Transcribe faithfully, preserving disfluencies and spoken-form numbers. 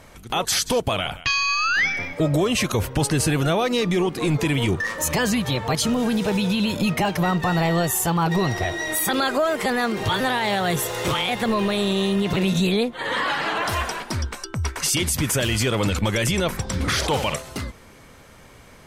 От штопора. У гонщиков после соревнования берут интервью. Скажите, почему вы не победили и как вам понравилась сама гонка? Сама гонка нам понравилась, поэтому мы не победили. Сеть специализированных магазинов «Штопор».